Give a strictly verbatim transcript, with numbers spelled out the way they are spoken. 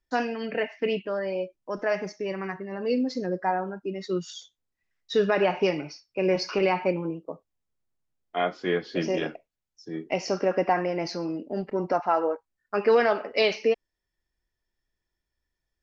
son un refrito de otra vez Spider-Man haciendo lo mismo, sino que cada uno tiene sus, sus variaciones que, les, que le hacen único. Así es, sí, bien. Sí. Eso creo que también es un, un punto a favor. Aunque bueno, eh,